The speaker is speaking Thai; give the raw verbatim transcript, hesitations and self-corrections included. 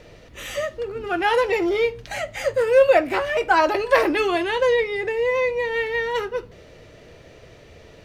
คุณหัวหน้าทำอย่างนี้เหมือนฆ่าให้ตายทั้งแผ่นหัวหน้าทำอย่างนี้ได้ยังไงอะ